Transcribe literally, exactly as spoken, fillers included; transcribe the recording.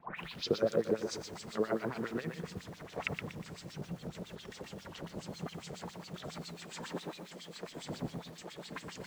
So that I guess it's around one hundred maybe.